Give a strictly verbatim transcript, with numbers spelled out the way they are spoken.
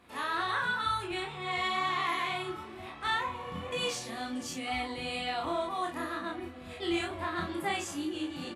草原，爱的圣泉流淌，流淌在心。